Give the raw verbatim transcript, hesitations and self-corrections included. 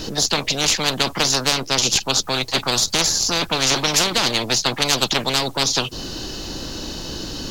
wystąpiliśmy do prezydenta Rzeczypospolitej Polskiej z, powiedziałbym, żądaniem wystąpienia do Trybunału Konstytucyjnego